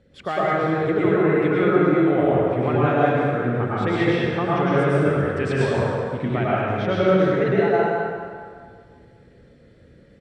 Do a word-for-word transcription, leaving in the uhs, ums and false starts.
Subscribe, give it a review, give it a review more. If you want to have a conversation, come join us in the Discord. You can find out the show notes, hit that.